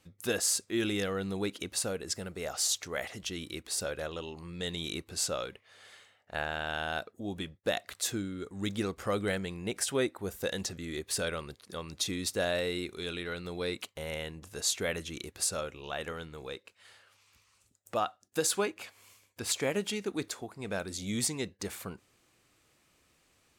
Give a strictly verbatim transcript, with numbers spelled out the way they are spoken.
this earlier in the week episode is going to be our strategy episode, our little mini episode. Uh, we'll be back to regular programming next week with the interview episode on the on the Tuesday earlier in the week and the strategy episode later in the week. But this week, the strategy that we're talking about is using a different